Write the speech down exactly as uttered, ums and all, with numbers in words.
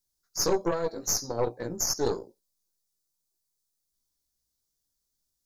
So bright and small and still.